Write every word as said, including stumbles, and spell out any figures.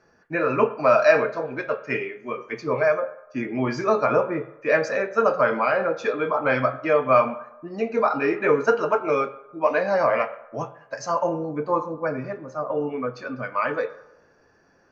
Nên là lúc mà em ở trong một cái tập thể của cái trường em á, thì ngồi giữa cả lớp đi thì em sẽ rất là thoải mái nói chuyện với bạn này bạn kia, và những cái bạn đấy đều rất là bất ngờ. Bọn ấy hay hỏi là ủa tại sao ông với tôi không quen gì hết mà sao ông nói chuyện thoải mái vậy.